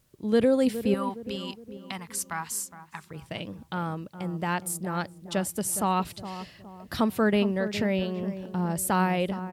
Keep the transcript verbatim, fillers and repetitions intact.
literally feel, be, and express everything. Um, and that's not just the soft, comforting, nurturing uh, side